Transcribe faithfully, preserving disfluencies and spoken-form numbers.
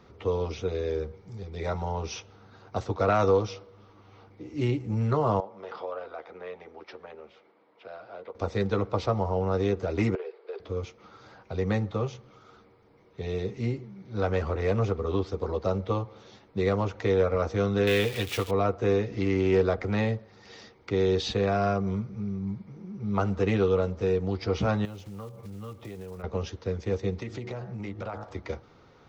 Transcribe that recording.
eh, digamos, azucarados, y no mejora el acné ni mucho menos. O sea, a los pacientes los pasamos a una dieta libre de estos alimentos eh, y la mejoría no se produce. Por lo tanto, digamos que la relación de el chocolate y el acné, que se ha mantenido durante muchos años, no, no tiene una consistencia científica ni práctica.